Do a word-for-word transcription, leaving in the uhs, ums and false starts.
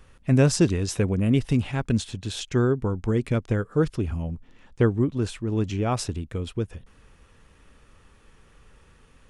And thus it is that when anything happens to disturb or break up their earthly home, their rootless religiosity goes with it.